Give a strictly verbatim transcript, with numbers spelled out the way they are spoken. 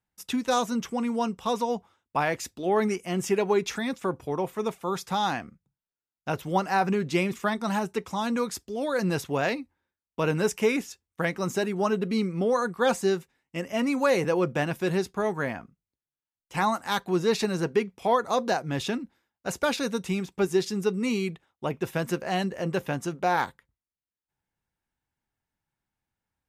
two thousand twenty-one puzzle by exploring the N C double A transfer portal for the first time. That's one avenue James Franklin has declined to explore in this way, but in this case, Franklin said he wanted to be more aggressive in any way that would benefit his program. Talent acquisition is a big part of that mission, especially at the team's positions of need like defensive end and defensive back.